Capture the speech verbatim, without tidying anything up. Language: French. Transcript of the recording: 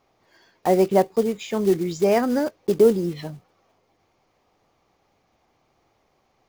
avec la production de luzerne et d'olives.